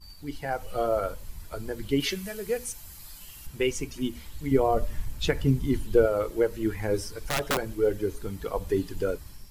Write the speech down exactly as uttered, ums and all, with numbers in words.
We have a, a navigation delegate. Basically, we are checking if the web view has a title, and we're just going to update the